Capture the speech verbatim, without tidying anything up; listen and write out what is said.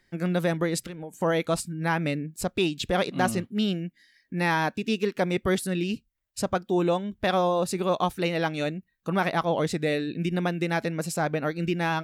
hanggang November is stream for a cause namin sa page. Pero it doesn't mm. mean na titigil kami personally sa pagtulong. Pero siguro offline na lang yun. Kung maki ako or si Del, hindi naman din natin masasabi or hindi na